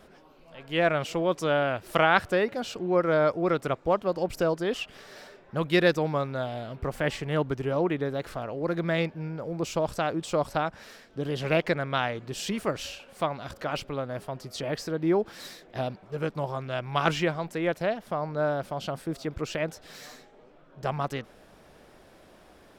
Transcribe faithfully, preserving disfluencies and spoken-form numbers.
Ik heb een soort uh, vraagtekens over, uh, over het rapport wat opgesteld is. Nou gaat het om een, uh, een professioneel bedrijf die dit ook voor andere gemeenten onderzocht heeft, uitzocht heeft. Er is rekenen met de cijfers van Achtkarspelen en van het extra deal. Uh, er wordt nog een uh, marge gehanteerd hè, van, uh, van zo'n vijftien procent. Dan moet dit